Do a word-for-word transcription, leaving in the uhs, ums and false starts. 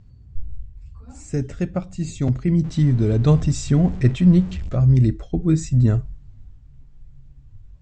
Cette répartition primitive de la dentition est unique parmi les proboscidiens.